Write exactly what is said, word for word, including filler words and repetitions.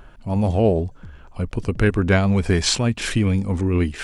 On the whole, I put the paper down with a slight feeling of relief.